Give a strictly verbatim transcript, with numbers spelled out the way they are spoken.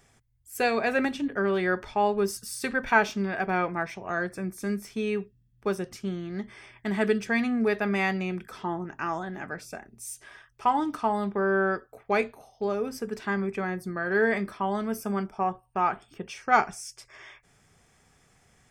So, as I mentioned earlier, Paul was super passionate about martial arts, and since he was a teen and had been training with a man named Colin Allen ever since. Paul and Colin were quite close at the time of Joanne's murder, and Colin was someone Paul thought he could trust.